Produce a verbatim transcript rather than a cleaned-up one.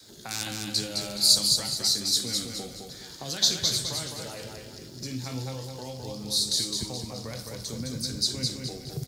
and uh, some practice in the swimming pool. I was actually quite surprised that I didn't have a lot of problems to hold my breath for two minutes in the swimming pool.